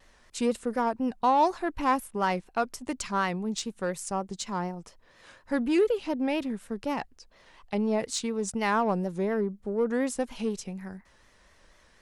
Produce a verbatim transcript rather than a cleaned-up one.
She had forgotten all her past life up to the time when she first saw the child. Her beauty had made her forget, and yet she was now on the very borders of hating her.